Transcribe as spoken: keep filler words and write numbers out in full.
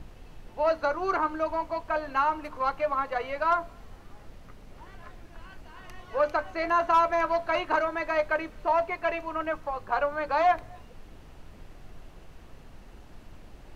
वो जरूर हम लोगों को कल नाम लिखवा के वहां जाइएगा। वो सक्सेना साहब हैं, वो कई घरों में गए, करीब सौ के करीब उन्होंने घरों में गए